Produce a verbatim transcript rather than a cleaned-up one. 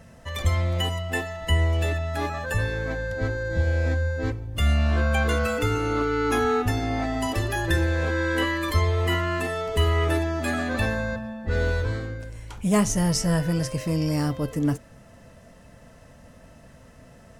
Γεια σας φίλες και φίλοι από την